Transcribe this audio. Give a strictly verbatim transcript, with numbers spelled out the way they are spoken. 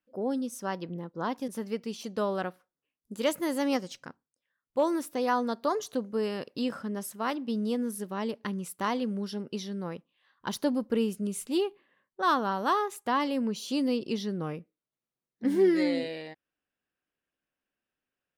Кони, свадебное платье за две тысячи долларов. Интересная заметочка. Пол настоял на том, чтобы их на свадьбе не называли «они стали мужем и женой», а чтобы произнесли «ла-ла-ла, стали мужчиной и женой».